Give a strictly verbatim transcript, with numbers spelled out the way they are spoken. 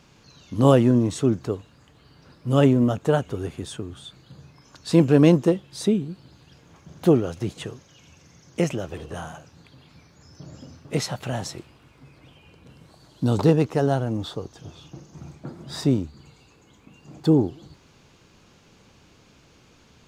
No hay un insulto, no hay un maltrato de Jesús. Simplemente, sí, tú lo has dicho, es la verdad. Esa frase nos debe calar a nosotros. Sí, tú